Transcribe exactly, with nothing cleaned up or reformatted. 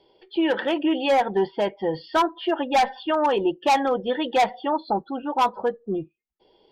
lecture régulière de cette centuriation et les canaux d'irrigation sont toujours entretenus.